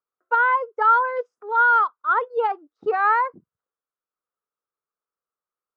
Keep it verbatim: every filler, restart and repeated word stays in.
five dollar slaw onion cure.